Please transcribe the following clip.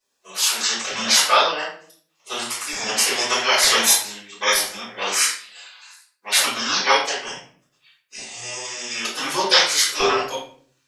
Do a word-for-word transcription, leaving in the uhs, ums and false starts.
o sujeito que a gente fala, né? Então, não falando relações do Brasil, mas, mas foi bem legal também. E eu tive vontade de explorar um pouco